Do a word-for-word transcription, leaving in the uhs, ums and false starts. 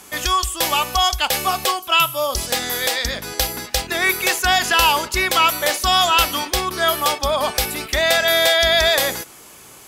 Beijo sua boca, volto pra você. Nem que seja a última pessoa do mundo, eu não vou te querer.